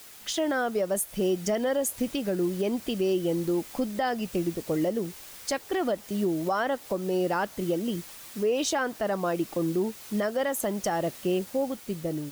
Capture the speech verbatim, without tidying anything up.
ರಕ್ಷಣಾ ವ್ಯವಸ್ಥೆ, ಜನರ ಸ್ಥಿತಿಗಳು ಎಂತಿವೆ ಎಂದು ಖುದ್ದಾಗಿ ತಿಳಿದುಕೊಳ್ಳಲು ಚಕ್ರವರ್ತಿಯು ವಾರಕ್ಕೊಮ್ಮೆ ರಾತ್ರಿಯಲ್ಲಿ ವೇಷಾಂತರ ಮಾಡಿಕೊಂಡು ನಗರ ಸಂಚಾರಕ್ಕೆ ಹೋಗುತ್ತಿದ್ದನು.